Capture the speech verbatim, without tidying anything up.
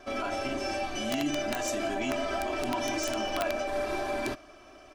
Papi, yi na Sévérine, comment vous s'en va.